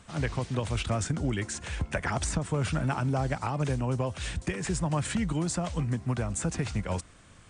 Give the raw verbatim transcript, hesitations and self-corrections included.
an der Kottendorfer Straße in Ohlix. Da gab es zwar vorher schon eine Anlage, aber der Neubau, der ist jetzt noch mal viel größer und mit modernster Technik aus.